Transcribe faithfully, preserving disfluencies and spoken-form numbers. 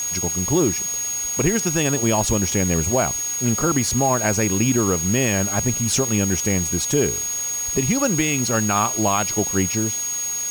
logical conclusions. But here's the thing I think we also understand there as well. And Kirby Smart, as a leader of men, I think he certainly understands this too. That human beings are not logical creatures.